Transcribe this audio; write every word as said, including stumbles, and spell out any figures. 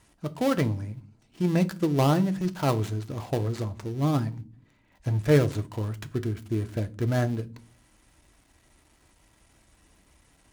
Accordingly, he makes the line of his houses a horizontal line, and fails, of course, to produce the effect demanded.